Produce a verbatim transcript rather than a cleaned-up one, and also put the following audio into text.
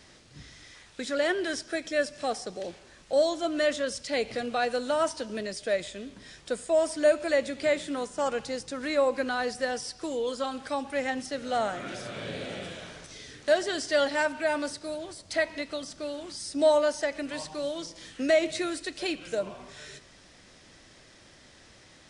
We shall end as quickly as possible all the measures taken by the last administration to force local education authorities to reorganise their schools on comprehensive lines. Those who still have grammar schools, technical schools, smaller secondary schools may choose to keep them.